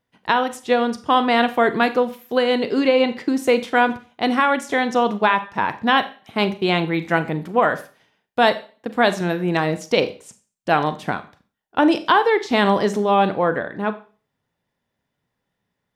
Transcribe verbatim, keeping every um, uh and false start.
Alex Jones, Paul Manafort, Michael Flynn, Uday and Kusei Trump, and Howard Stern's old whack pack. Not Hank the Angry Drunken Dwarf, but the President of the United States, Donald Trump. On the other channel is Law and Order. Now,